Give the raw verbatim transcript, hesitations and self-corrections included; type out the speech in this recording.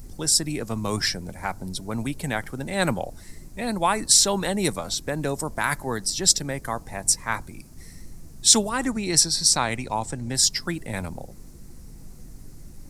multiplicity of emotion that happens when we connect with an animal, and why so many of us bend over backwards just to make our pets happy. So why do we as a society often mistreat animals?